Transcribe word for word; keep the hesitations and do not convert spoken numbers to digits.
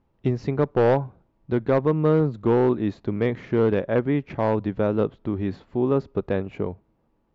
In Singapore, the government's goal is to make sure that every child develops to his fullest potential.